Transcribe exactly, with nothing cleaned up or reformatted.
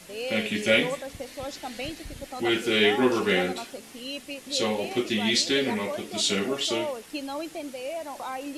Thank you, thank. With a rubber band. So I'll put the yeast in and I'll put this over. So